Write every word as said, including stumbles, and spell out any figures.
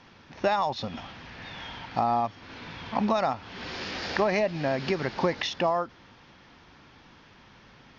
thousand. Uh, I'm going to go ahead and uh, give it a quick start.